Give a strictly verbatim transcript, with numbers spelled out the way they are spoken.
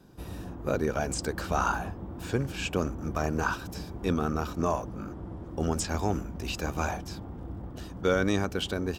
War die reinste Qual. Fünf Stunden bei Nacht, immer nach Norden. Um uns herum dichter Wald. Bernie hatte ständig